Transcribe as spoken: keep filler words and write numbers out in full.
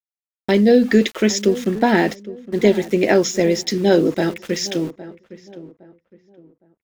I know good crystal from bad, and everything else there is to know about crystal.